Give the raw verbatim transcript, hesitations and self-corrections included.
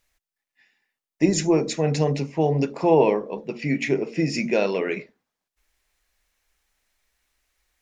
These works went on to form the core of the future Uffizi Gallery.